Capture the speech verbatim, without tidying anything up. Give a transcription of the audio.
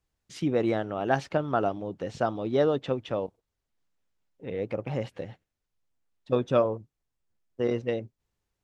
siberiano, Alaskan malamute, samoyedo, chow chow. Eh, creo que es este. Chow chow. Sí, sí.